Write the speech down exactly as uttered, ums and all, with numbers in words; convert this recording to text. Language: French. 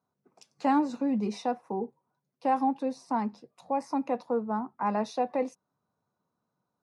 quinze rue des Chaffaulds, quarante-cinq, trois cent quatre-vingts à La Chapelle-Saint-Jean